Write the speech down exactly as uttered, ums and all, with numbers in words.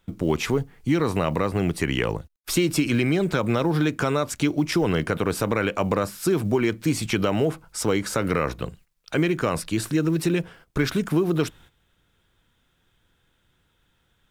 почвы и разнообразные материалы. Все эти элементы обнаружили канадские ученые, которые собрали образцы в более тысячи домов своих сограждан. Американские исследователи пришли к выводу, что